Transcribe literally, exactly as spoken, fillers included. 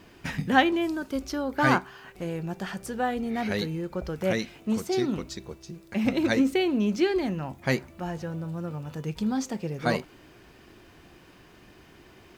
来年の手帳が、はいえー、また発売になるということで、はいはい、にせんにせんにじゅうねんのバージョンのものがまたできましたけれど、はい